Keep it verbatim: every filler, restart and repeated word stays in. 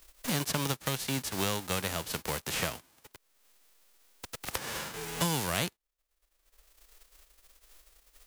and some of the proceeds will go to help support the show. All right.